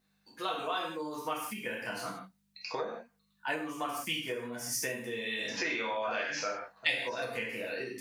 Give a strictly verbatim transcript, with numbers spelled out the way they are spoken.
Claudio, hai uno smart speaker a casa? Come? Hai uno smart speaker, un assistente? Sì, ho Alexa. Ecco, ok,